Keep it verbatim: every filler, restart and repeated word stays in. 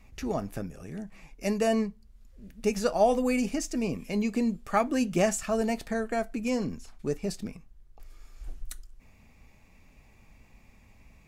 too unfamiliar, and then takes it all the way to histamine. And you can probably guess how the next paragraph begins with histamine.